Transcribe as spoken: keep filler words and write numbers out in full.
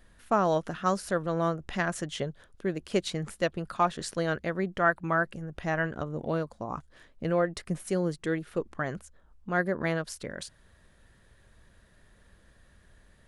Follow the house servant along the passage and through the kitchen, stepping cautiously on every dark mark in the pattern of the oilcloth, in order to conceal his dirty footprints. Margaret ran upstairs.